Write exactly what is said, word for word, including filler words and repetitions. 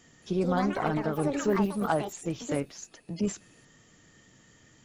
jemand anderen zu lieben als sich selbst. Dies